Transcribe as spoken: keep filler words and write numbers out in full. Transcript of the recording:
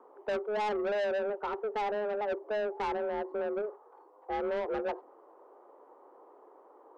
तो क्या ये काफी सारे मतलब इतने सारे मैच में भी मतलब